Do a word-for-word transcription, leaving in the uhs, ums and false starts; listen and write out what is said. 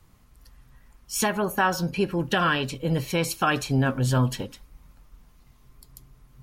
Several thousand people died in the fierce fighting that resulted.